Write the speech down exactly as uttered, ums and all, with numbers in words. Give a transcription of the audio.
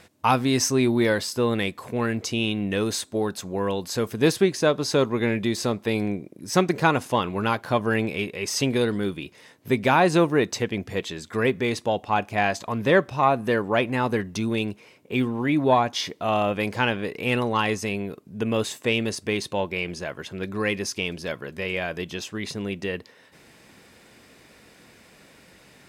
Obviously, we are still in a quarantine, no sports world. So for this week's episode, we're going to do something something kind of fun. We're not covering a, a singular movie. The guys over at Tipping Pitches, great baseball podcast, on their pod, they're right now they're doing a rewatch of and kind of analyzing the most famous baseball games ever, some of the greatest games ever. They uh, they just recently did